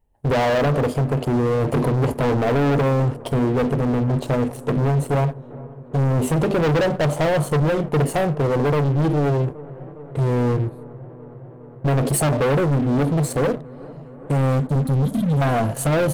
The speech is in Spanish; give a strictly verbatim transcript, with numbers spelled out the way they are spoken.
Ya ahora, por ejemplo, que entre comillas estamos maduros, que ya tenemos mucha experiencia, y siento que volver al pasado sería interesante, volver a vivir, eh, eh, bueno, quizás ver o vivir, no sé, eh, y, y- y nada, ¿sabes?